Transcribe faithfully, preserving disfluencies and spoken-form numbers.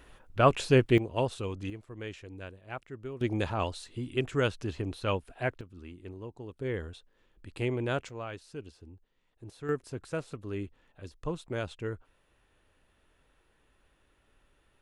vouchsafing also the information that after building the house, he interested himself actively in local affairs, became a naturalized citizen, and served successively as postmaster,